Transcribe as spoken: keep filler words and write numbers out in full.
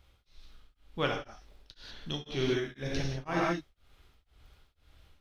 Voilà. Donc euh, la caméra est